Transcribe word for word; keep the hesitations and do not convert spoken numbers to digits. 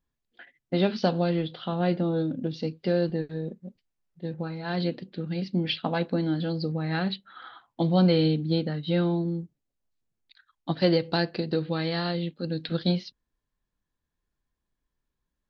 Déjà, il faut savoir, je travaille dans le, le secteur de, de voyage et de tourisme. Je travaille pour une agence de voyage. On vend des billets d'avion, on fait des packs de voyage pour le tourisme.